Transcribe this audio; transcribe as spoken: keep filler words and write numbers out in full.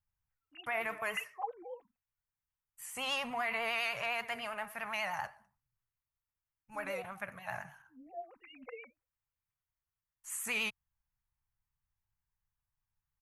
Pero pues sí, muere, eh, tenía una enfermedad, muere de una enfermedad. Sí,